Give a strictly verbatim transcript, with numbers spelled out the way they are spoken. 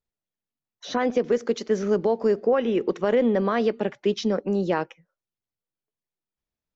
Шансів вискочити з глибокої колії у тварин немає практично ніяких.